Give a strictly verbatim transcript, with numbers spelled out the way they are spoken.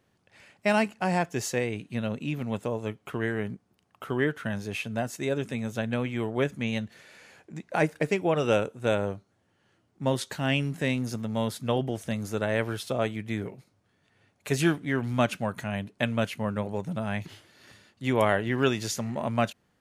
And I, I have to say, you know, even with all the career and career transition, that's the other thing is I know you were with me, and I, I think one of the, the most kind things and the most noble things that I ever saw you do, because you're you're much more kind and much more noble than I. You are. You're really just a, a much